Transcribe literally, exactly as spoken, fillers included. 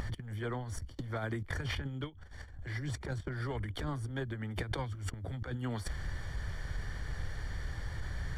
d'une violence qui va aller crescendo jusqu'à ce jour du quinze mai deux mille quatorze où son compagnon